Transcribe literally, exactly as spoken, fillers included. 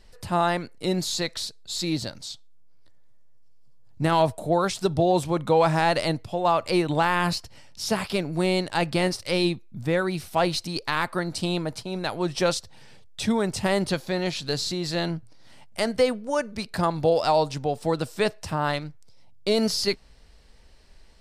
time in six seasons. Now, of course, the Bulls would go ahead and pull out a last-second win against a very feisty Akron team, a team that was just two and ten to finish the season, and they would become bowl eligible for the fifth time in six